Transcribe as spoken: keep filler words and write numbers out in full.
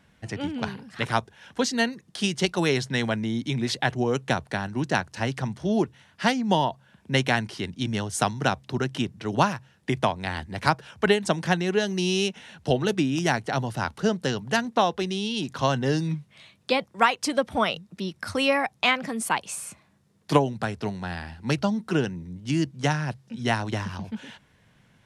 น่าจะดีกว่านะครับเพราะฉะนั้น key takeaways ในวันนี้ English at Work กับการรู้จักใช้คำพูดให้เหมาะในการเขียนอีเมลสำหรับธุรกิจหรือว่าติดต่องานนะครับประเด็นสำคัญในเรื่องนี้ผมและบีอยากจะเอามาฝากเพิ่มเติมดังต่อไปนี้ข้อหนึ่ง Get right to the point be clear and concise ตรงไปตรงมาไม่ต้องเกริ่นยืดยาดยาวๆ